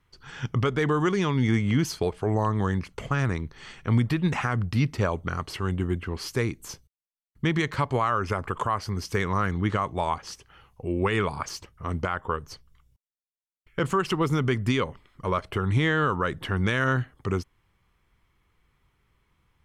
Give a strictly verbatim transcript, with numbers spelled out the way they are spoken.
but they were really only useful for long-range planning, and we didn't have detailed maps for individual states. Maybe a couple hours after crossing the state line, we got lost, way lost, on back roads. At first, it wasn't a big deal. A left turn here, a right turn there, but as